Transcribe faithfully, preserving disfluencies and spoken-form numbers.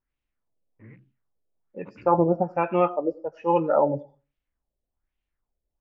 تستخدم مثلا ساعات إن هو يخلص لك شغل أو مصلحة.